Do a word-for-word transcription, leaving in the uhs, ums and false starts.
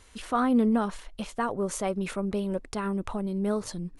Fine enough, if that will save me from being looked down upon in Milton.